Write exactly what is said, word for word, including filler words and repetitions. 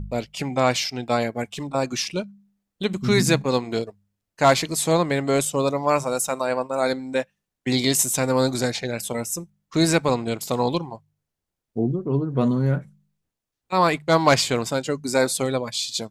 Kim daha şunu daha yapar, kim daha güçlü? Böyle bir Hı quiz hı. yapalım diyorum. Karşılıklı soralım. Benim böyle sorularım var zaten. Sen de hayvanlar aleminde bilgilisin. Sen de bana güzel şeyler sorarsın. Quiz yapalım diyorum. Sana olur mu? Olur olur bana uyar. Ama ilk ben başlıyorum. Sana çok güzel bir soruyla başlayacağım.